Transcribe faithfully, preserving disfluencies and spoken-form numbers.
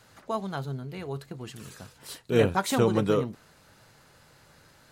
하고 나섰는데 어떻게 보십니까? 네, 네 박시영 부대표님.